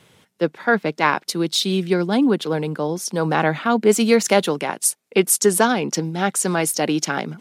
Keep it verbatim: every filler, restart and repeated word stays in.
the perfect app to achieve your language learning goals no matter how busy your schedule gets. It's designed to maximize study time